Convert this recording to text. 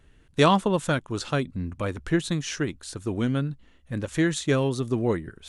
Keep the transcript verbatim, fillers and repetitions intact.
The awful effect was heightened by the piercing shrieks of the women and the fierce yells of the warriors.